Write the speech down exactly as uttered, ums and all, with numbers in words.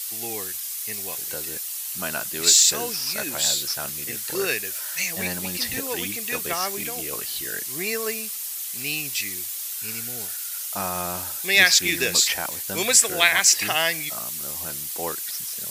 Lord in what it we does do. It. Might not do it because so I probably have the sound muted for good. It. Man, and we, then when we you can do what we can do, God. We don't be able to hear it. Really need you anymore. Uh, Let me ask you this: chat with them when was the last time you? Um, I'm gonna go ahead and abort since they